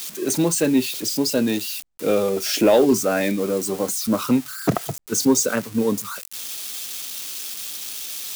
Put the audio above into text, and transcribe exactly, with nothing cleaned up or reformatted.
es muss ja nicht, es muss ja nicht äh, schlau sein oder sowas machen. Es muss ja einfach nur unterhalten.